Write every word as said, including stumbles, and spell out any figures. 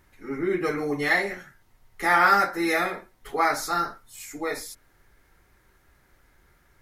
rue de Launière, quarante et un, trois cents Souesse.